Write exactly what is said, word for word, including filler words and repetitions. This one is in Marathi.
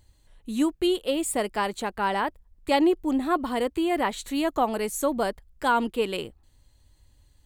यू.पी.ए. सरकारच्या काळात त्यांनी पुन्हा भारतीय राष्ट्रीय काँग्रेससोबत काम केले.